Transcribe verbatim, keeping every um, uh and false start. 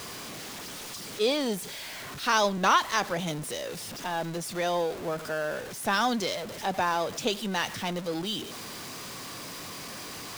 is how not apprehensive um, this rail worker sounded about taking that kind of a leap.